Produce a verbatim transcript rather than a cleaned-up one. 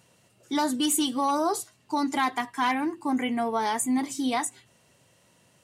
Los visigodos contraatacaron con renovadas energías.